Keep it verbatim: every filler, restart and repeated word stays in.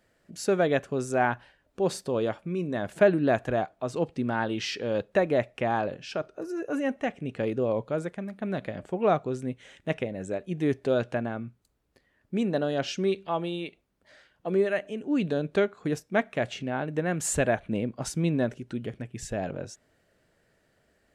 szöveget hozzá, posztolja minden felületre, az optimális uh, tegekkel, sat, az, az ilyen technikai dolgok, ezeken nekem ne kelljen foglalkozni, ne kelljen ezzel időt töltenem. Minden olyasmi, ami, amire én úgy döntök, hogy azt meg kell csinálni, de nem szeretném, azt mindent ki tudjak neki szervezni.